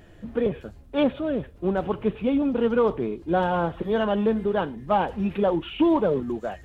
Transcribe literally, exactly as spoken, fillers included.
Presa. Eso es. Una, porque si hay un rebrote, la señora Marlene Durán va y clausura un lugar